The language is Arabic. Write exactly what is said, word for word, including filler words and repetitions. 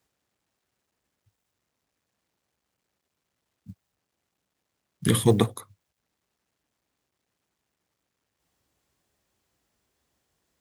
يخضك.